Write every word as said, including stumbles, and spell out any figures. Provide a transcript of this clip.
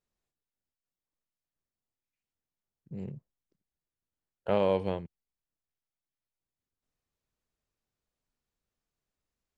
مم. اه، فاهم.